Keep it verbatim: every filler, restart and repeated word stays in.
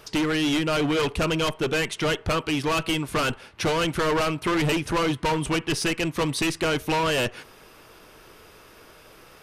Exterior, You Know World coming off the back straight. Pumpy's Luck in front, trying for a run through. He throws bombs, went to second from Cisco Flyer.